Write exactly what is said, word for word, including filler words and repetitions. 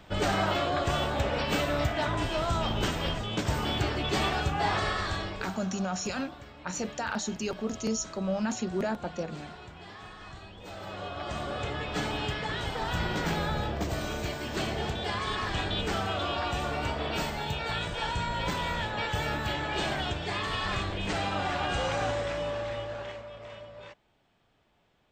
A continuación, acepta a su tío Curtis como una figura paterna.